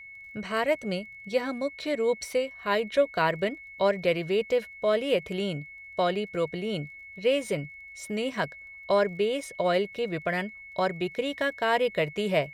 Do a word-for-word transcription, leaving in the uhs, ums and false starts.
भारत में, यह मुख्य रूप से हाइड्रोकार्बन और डेरिवेटिव पॉलीएथिलीन, पॉलीप्रोपिलीन, रेज़िन, स्नेहक और बेस ऑयल के विपणन और बिक्री का कार्य करती है।